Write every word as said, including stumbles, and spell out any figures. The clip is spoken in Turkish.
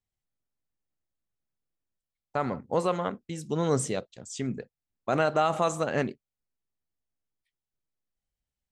Tamam. O zaman biz bunu nasıl yapacağız? Şimdi bana daha fazla hani